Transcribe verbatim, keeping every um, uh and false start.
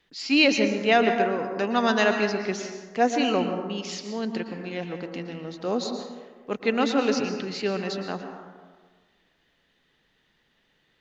Sí es envidiable, pero de alguna manera pienso que es casi lo mismo, entre comillas, lo que tienen los dos, porque no solo es intuición, es una